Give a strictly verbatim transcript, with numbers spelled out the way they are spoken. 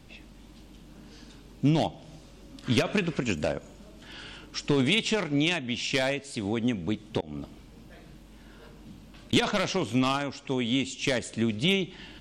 Но я предупреждаю, что вечер не обещает сегодня быть томным. Я хорошо знаю, что есть часть людей,